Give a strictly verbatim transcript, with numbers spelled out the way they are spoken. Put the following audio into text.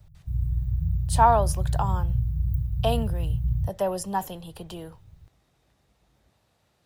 Charles looked on, angry that there was nothing he could do.